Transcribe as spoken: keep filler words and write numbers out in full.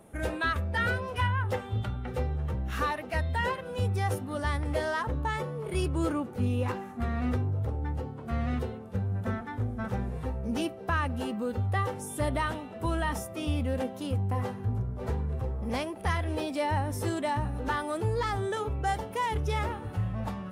Rumah tangga, harga termijas bulan delapan ribu rupiah. Di pagi buta sedang pulas tidur kita, Neng Tarmija sudah bangun lalu bekerja.